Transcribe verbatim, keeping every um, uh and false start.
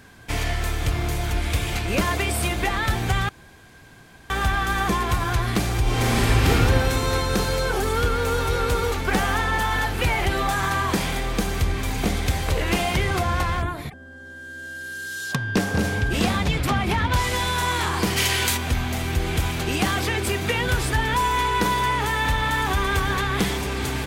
Я без тебя